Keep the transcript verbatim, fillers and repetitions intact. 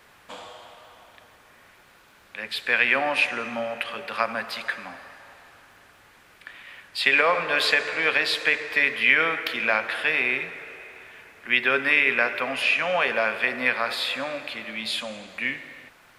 L'expérience le montre dramatiquement. Si l'homme ne sait plus respecter Dieu qui l'a créé, lui donner l'attention et la vénération qui lui sont dues,